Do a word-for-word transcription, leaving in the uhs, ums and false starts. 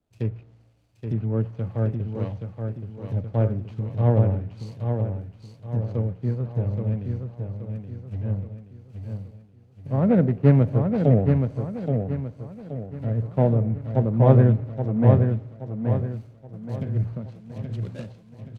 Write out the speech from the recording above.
take, these words to heart as well, and apply them to our lives, our lives. And so heal us now, heal us now, amen. Amen. Well, I'm going to begin with a poem. I'm going to begin with a poem. Uh, it's called a called a mother, called a mother, called a mother, called a mother.